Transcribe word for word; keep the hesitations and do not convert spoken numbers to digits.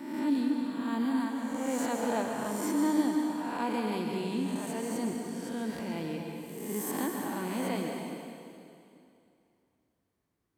मानोना फरायसाफोरा बांसिनानो बादायनाय गैयै थासारिजों सोलोंथाइ लायो। रिस्कआ बाङाइ जायो।